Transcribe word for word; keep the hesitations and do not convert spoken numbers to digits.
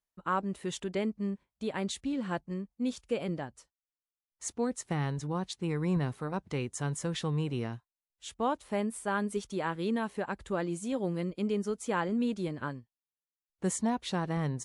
Abend für Studenten, die ein Spiel hatten, nicht geändert. Sports fans watched the arena for updates on social media. Sportfans sahen sich die Arena für Aktualisierungen in den sozialen Medien an. The snapshot ends,